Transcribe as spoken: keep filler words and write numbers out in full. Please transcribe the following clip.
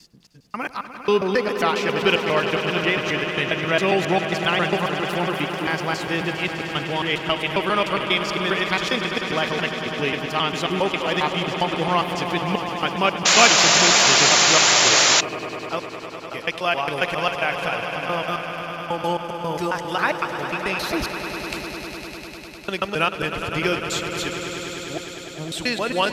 I'm going to take a shot of a bit of yard to the game here that the Red Souls rolled his nine over with former feet as last did in the one eight helping over and over game scheme it has changed the like collectively at the time so okay I think he was bumping more offensive bit mud mud mud so okay I glad I like a lot back side oh oh oh glad I think I'm going to up then the good one